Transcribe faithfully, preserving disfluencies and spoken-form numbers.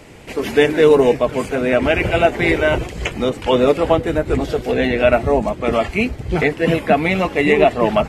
Desde Europa, porque de América Latina nos, o de otro continente no se podía llegar a Roma, pero aquí este es el camino que llega a Roma.